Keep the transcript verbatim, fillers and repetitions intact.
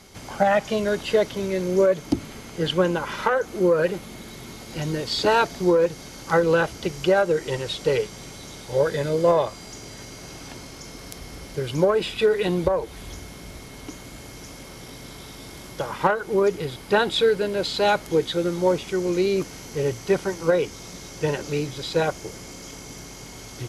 Cracking or checking in wood is when the heartwood and the sapwood are left together in a stake or in a log. There's moisture in both. The heartwood is denser than the sapwood, so the moisture will leave at a different rate than it leaves the sapwood.